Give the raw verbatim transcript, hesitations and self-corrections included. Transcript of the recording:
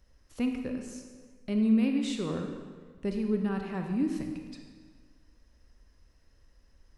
Think this, and you may be sure that he would not have you think it.